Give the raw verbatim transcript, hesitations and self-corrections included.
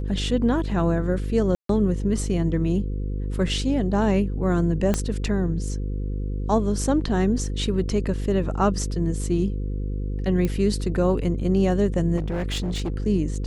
I should not, however, feel alone with Missy under me, for she and I were on the best of terms, although sometimes she would take a fit of obstinacy and refuse to go in any other than the direction she pleased.